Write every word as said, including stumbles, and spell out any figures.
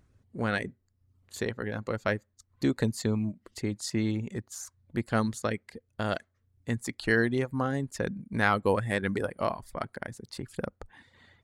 when I say, for example, if I do consume T H C, it's becomes like uh insecurity of mine to now go ahead and be like, oh fuck guys, I chiefed up.